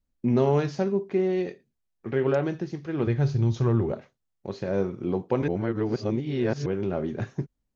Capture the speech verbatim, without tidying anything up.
No es algo que regularmente siempre lo dejas en un solo lugar. O sea, lo pones como mueble, pues, son y ya se muere en la vida.